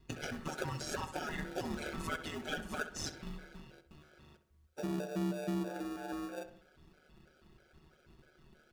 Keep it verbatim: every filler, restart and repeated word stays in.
Pokemon Sapphire only for Game Advance.